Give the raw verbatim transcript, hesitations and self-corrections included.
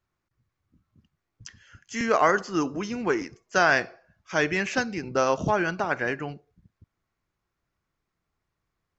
据儿子吴英伟在海边山顶的花园大宅中